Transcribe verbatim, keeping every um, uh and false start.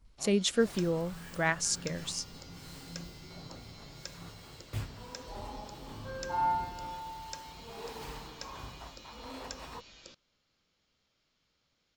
Sage for fuel, grass scarce.